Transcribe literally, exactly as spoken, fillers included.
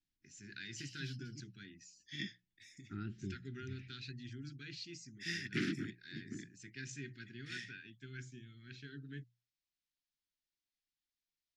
Esse, aí você está ajudando o seu país. Ah, você está cobrando uma taxa de juros baixíssima. Você quer ser patriota? Então, assim, eu acho o argumento